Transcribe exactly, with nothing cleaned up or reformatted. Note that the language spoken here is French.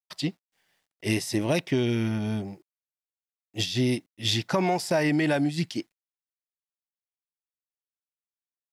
parti. Et c'est vrai que j'ai, j'ai commencé à aimer la musique et